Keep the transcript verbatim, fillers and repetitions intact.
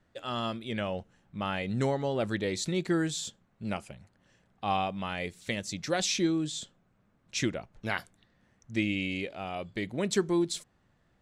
Um, you know, my normal everyday sneakers, nothing. Uh, my fancy dress shoes, chewed up. Nah. The uh, big winter boots,